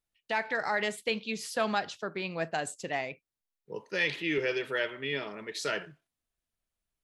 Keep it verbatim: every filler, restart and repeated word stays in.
Doctor Ardis, thank you so much for being with us today. Well, thank you, Heather, for having me on. I'm excited.